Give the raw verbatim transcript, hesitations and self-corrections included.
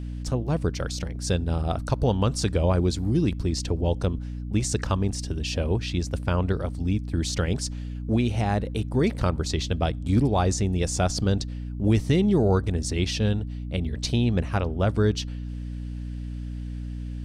to leverage our strengths. And uh, a couple of months ago, I was really pleased to welcome Lisa Cummings to the show. She is the founder of Lead Through Strengths. We had a great conversation about utilizing the assessment within your organization and your team and how to leverage